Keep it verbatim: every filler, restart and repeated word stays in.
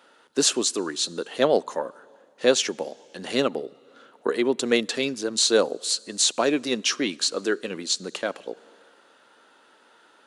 This was the reason that Hamilcar, Hasdrubal, and Hannibal were able to maintain themselves in spite of the intrigues of their enemies in the capital.